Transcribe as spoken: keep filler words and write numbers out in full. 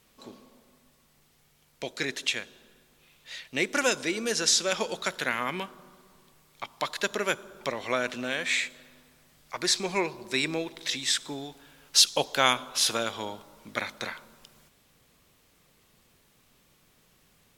Pokrytče. Nejprve vyjmi ze svého oka trám a pak teprve prohlédneš, abys mohl vyjmout třísku z oka svého bratra.